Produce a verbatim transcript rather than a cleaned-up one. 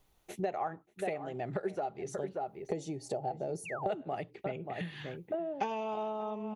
that aren't that family aren't members, family obviously, members, obviously, because you still have those. Still have Mike, me. Mike, me. Um,